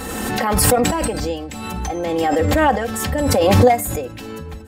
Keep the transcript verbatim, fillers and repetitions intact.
comes from packaging, and many other products contain plastic.